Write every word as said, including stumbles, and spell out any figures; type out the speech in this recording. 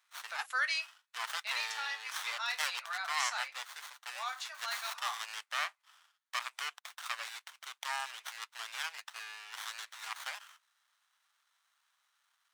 But Ferdy, anytime he's behind me or out of sight, watch him like a hawk.